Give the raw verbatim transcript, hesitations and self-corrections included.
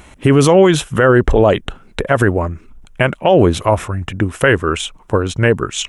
He was always very polite to everyone and always offering to do favors for his neighbors.